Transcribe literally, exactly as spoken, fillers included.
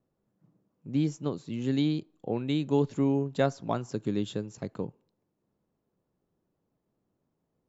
these notes usually only go through just one circulation cycle